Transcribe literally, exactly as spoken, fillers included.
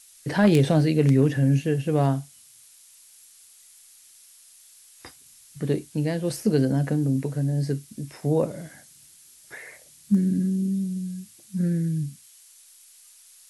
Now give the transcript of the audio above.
它也算是一个旅游城市，是吧？不对，你刚才说四个人，那根本不可能是普洱。嗯嗯。